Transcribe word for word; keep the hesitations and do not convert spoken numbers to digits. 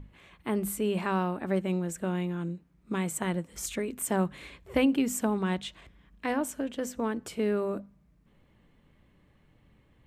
and see how everything was going on my side of the street. So thank you so much. I also just want to